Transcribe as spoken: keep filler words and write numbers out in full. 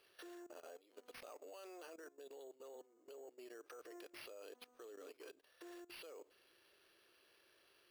Uh, if it's about one hundred mill, mill, millimeter perfect, it's uh, it's really, really good. So